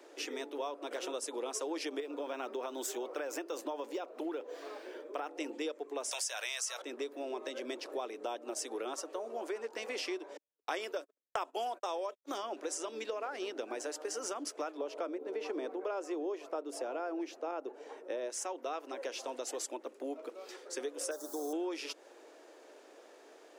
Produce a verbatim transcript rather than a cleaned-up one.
Investimento alto na questão da segurança. Hoje mesmo o governador anunciou trezentas novas viaturas para atender a população cearense, atender com um atendimento de qualidade na segurança. Então o governo ele tem investido. Ainda tá bom, tá ótimo? Não, precisamos melhorar ainda, mas nós precisamos, claro, logicamente, do investimento. O Brasil hoje, o estado do Ceará, é um estado é, saudável na questão das suas contas públicas. Você vê que o servidor hoje